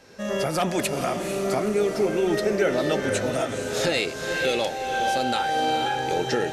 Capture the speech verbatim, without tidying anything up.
咱咱不求他们，咱们就住露天地儿，咱都不求他们。嘿，对喽，三大爷有志气。